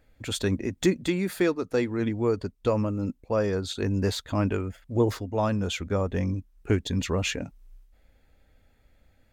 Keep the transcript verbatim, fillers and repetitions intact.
Interesting. Do do you feel that they really were the dominant players in this kind of willful blindness regarding Putin's Russia?